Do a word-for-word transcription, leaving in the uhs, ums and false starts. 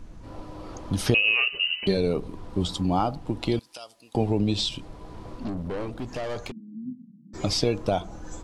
que era acostumado, porque ele estava com compromisso no banco e estava querendo acertar.